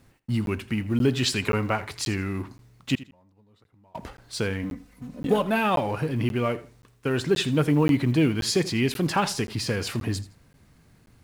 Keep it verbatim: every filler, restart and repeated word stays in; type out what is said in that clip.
you would be religiously going back to Digimon, one looks like a mop, saying, yeah. what now? And he'd be like, there is literally nothing more you can do. The city is fantastic, he says from his